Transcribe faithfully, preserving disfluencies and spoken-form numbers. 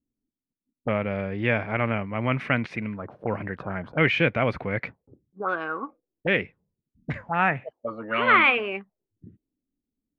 But uh, yeah, I don't know. My one friend's seen him like four hundred times. Oh shit, that was quick. Hello. Hey. Hi. How's it going? Hi.